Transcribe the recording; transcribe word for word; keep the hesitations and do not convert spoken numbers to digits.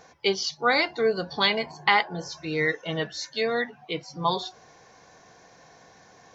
It spread through the planet's atmosphere and obscured its most